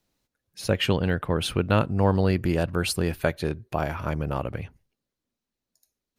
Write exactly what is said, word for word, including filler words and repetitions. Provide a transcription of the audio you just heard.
Sexual intercourse would not normally be adversely affected by a hymenotomy.